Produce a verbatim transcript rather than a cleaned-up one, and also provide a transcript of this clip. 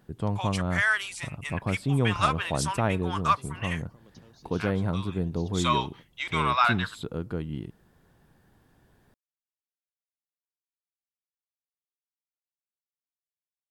状况啊，啊，包括信用卡的还债的这种情况呢，国家银行这边都会有这近十二个月。